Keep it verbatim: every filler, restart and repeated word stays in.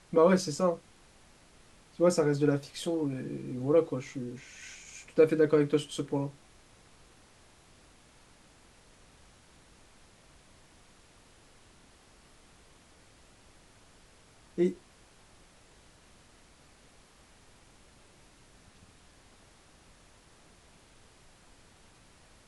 Bah ouais, c'est ça. Tu vois, ça reste de la fiction, et voilà quoi, je, suis je suis tout à fait d'accord avec toi sur ce point-là. Et